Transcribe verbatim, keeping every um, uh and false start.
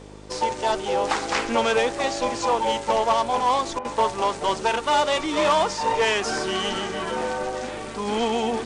Decirte adiós, no me dejes ir solito, vámonos juntos los dos, verdad de Dios que sí. Tú